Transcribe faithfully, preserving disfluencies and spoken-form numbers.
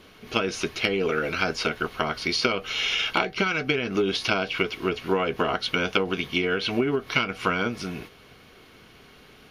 plays the Taylor in Hudsucker Proxy. So I'd kind of been in loose touch with, with Roy Brocksmith over the years, and we were kind of friends, and